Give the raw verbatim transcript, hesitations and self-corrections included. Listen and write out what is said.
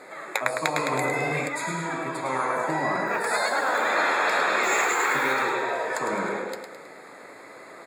A song with only two guitar chords. Together, sort of.